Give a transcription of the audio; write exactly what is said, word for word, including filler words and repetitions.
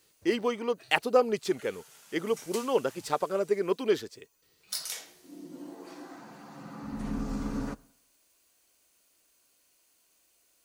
এই বইগুলো এত দাম নিচ্ছেন কেন? এগুলো পুরনো নাকি ছাপাখানা থেকে নতুন এসেছে?